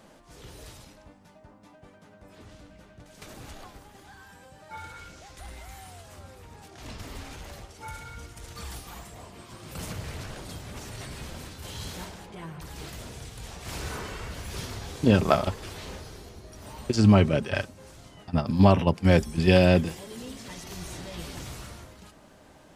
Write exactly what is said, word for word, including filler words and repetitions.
يلا This is my bad يعني. أنا مرة طمعت بزيادة.